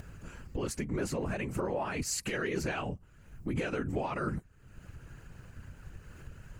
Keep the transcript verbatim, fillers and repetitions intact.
Ballistic missile heading for Hawaii. Scary as hell. We gathered water.